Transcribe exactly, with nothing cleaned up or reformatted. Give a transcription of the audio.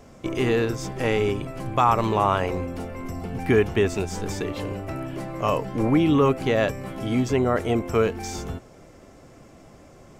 Is a bottom line good business decision. Uh, we look at using our inputs